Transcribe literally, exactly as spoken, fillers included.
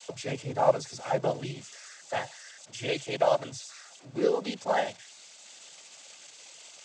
of J K. Dobbins, because I believe that J K. Dobbins will be playing